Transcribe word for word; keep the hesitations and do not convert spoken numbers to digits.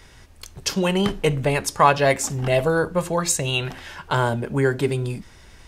twenty advanced projects never before seen. Um, we are giving you